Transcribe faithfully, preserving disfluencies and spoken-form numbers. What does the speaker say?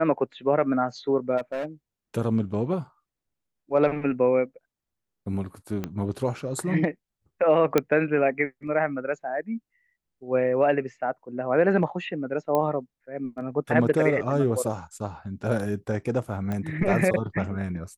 انا ما كنتش بهرب من على السور بقى، فاهم؟ تهرب من البوابة؟ ولا من البوابه. لما كنت ما بتروحش اصلا. اه كنت انزل اجيب رايح المدرسه عادي، و- واقلب الساعات كلها، وبعدين لازم اخش المدرسه واهرب، فاهم؟ انا كنت طب ما احب تهرب، طريقه ايوه المدخل. صح صح، انت انت كده فهمان، انت كنت عيل صغير فهمان يا اسطى.